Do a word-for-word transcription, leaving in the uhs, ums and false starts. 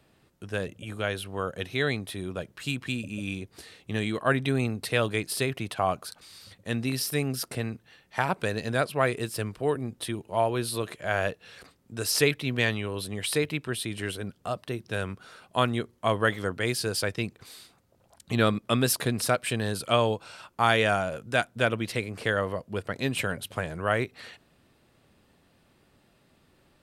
that you guys were adhering to, like P P E, you know, you were already doing tailgate safety talks, and these things can happen. And that's why it's important to always look at the safety manuals and your safety procedures and update them on your, a regular basis. I think, you know, a misconception is, oh, I uh, that, that'll be taken care of with my insurance plan, right?